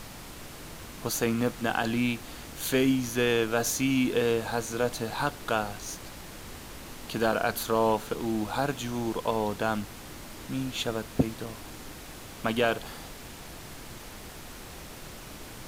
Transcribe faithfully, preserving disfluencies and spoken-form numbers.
حسین ابن علی فیض وسیع حضرت حق است که در اطراف او هر جور آدم می شود پیدا، مگر